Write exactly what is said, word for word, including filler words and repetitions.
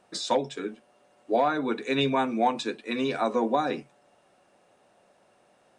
assaulted, why would anyone want it any other way?